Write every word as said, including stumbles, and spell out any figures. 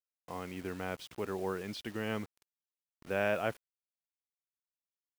on either Maps, Twitter, or Instagram that I